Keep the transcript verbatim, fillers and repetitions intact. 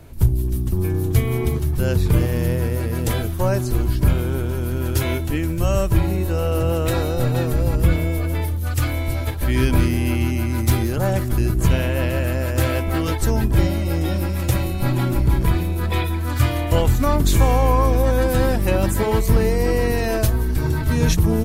Der Schnee fällt so schnell immer wieder. Für mich rechte Zeit nur zum Gehen. Hoffnungsvoll, herzlos leer, wir spüren